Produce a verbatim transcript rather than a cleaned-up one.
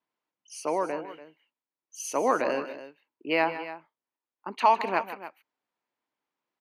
Sort of. Sort of. Yeah. I'm talking about